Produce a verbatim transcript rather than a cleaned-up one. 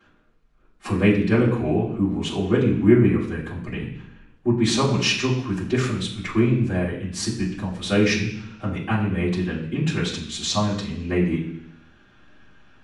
For Lady Delacour, who was already weary of their company, would be somewhat struck with the difference between their insipid conversation and the animated and interesting society in Lady